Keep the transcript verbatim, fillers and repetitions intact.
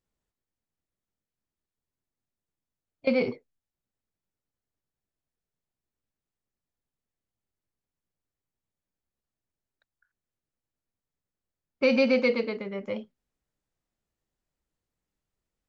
对对，对对对对对对对对对。